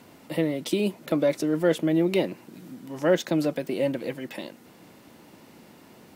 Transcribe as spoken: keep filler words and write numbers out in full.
hitting a key, come back to the reverse menu again. Reverse comes up at the end of every pan.